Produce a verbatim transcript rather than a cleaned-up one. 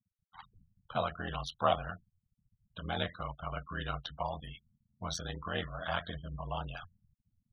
Pellegrino's brother, Domenico Pellegrino Tibaldi, was an engraver active in Bologna.